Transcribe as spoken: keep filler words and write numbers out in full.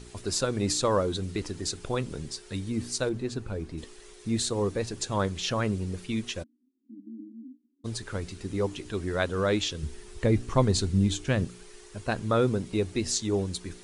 After so many sorrows and bitter disappointments, a youth so dissipated, you saw a better time shining in the future. Consecrated to the object of your adoration, gave promise of new strength. At that moment the abyss yawns before